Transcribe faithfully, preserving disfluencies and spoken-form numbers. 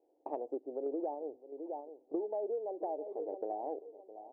อ่านหนังสือพิมพ์วันนี้หรือยังวันนี้หรือยังรู้ไหมเรื่องนั้นกลายเป็นข่าวใหญ่ไปแล้ว